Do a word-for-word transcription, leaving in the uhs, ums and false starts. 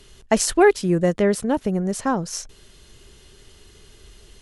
I swear to you that there is nothing in this house.